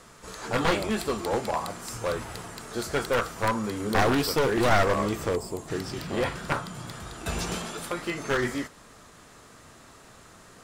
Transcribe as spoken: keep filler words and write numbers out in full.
I might use the robots, like, just because they're from the universe. I used to, yeah, the Mythos so crazy. Yeah. Fucking crazy.